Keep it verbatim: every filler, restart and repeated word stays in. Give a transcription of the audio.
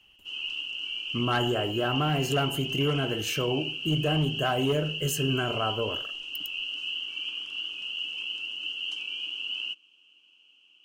Maya Yama es la anfitriona del show y Danny Dyer es el narrador.